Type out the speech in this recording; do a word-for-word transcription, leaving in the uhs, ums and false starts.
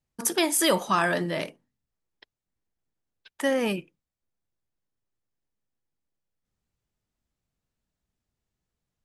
我这边是有华人的诶。对，